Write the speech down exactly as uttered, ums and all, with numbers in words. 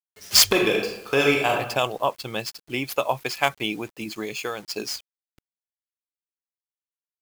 Spigot, clearly an eternal optimist, leaves the office happy with these reassurances.